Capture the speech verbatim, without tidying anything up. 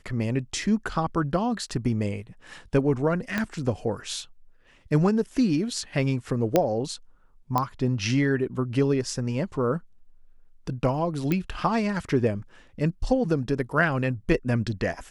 commanded two copper dogs to be made that would run after the horse. And when the thieves, hanging from the walls, mocked and jeered at Virgilius and the emperor, the dogs leaped high after them and pulled them to the ground and bit them to death.